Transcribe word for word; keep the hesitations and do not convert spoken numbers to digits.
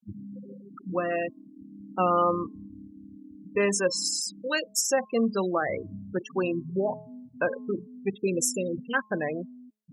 where um, there's a split-second delay between what uh, between a scene happening